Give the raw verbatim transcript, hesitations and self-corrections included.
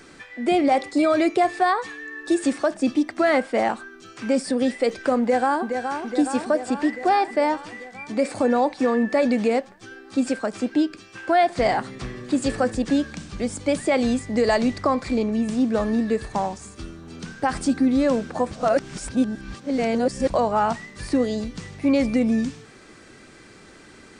Des vlads qui ont le cafard, qui s'y frottent ses pics point F R. Des souris faites comme des rats, des rats qui s'y frottent ses pics point F R. Des frelons qui ont une taille de guêpe, qui s'y frottent ses pics point F R. Qui s'y frotte ses pics, le spécialiste de la lutte contre les nuisibles en Île-de-France. Particulier ou propre, slid, aura, souris, punaise de lit.